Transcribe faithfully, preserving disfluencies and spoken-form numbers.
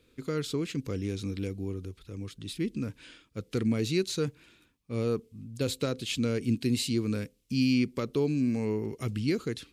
мне кажется, очень полезно для города, потому что действительно оттормозиться достаточно интенсивно и потом объехать